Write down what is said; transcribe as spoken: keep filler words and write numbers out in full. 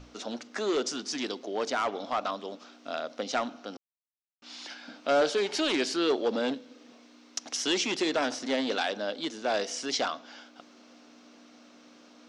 从各自自己的国家文化当中，呃，本乡本，呃，所以这也是我们持续这一段时间以来呢，一直在思想。